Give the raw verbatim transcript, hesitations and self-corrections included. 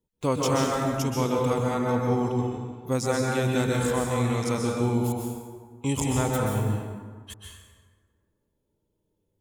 تا چند کوچه بالاتر هم آورد و زنگ در خانه را زد و گفت این خونتونه.